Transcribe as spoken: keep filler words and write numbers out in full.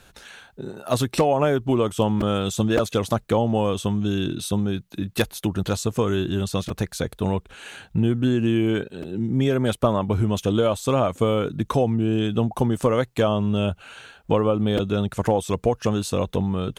Alltså Klarna är ett bolag som, som vi älskar att snacka om och som vi som är ett jättestort intresse för i, i den svenska techsektorn, och nu blir det ju mer och mer spännande på hur man ska lösa det här, för det kom ju, de kom ju förra veckan, var det väl med en kvartalsrapport som visar att de